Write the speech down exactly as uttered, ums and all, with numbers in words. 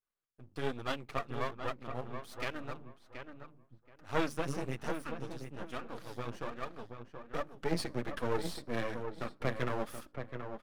doing the man cutting them up, wrapping them up, scanning them, scanning them. How's this any different than just in the jungle, a well shot jungle, well shot jungle? Basically because uh, they're picking off, picking off